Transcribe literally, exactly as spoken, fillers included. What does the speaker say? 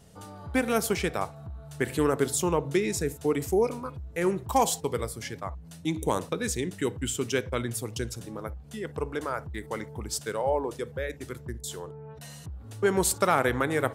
per la società, perché una persona obesa e fuori forma è un costo per la società, in quanto ad esempio più soggetto all'insorgenza di malattie e problematiche quali colesterolo, diabete e ipertensione. Come mostrare in maniera